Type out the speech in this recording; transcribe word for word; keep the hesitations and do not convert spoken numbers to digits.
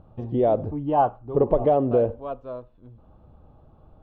Jad. Jad. Propaganda. Tak, władza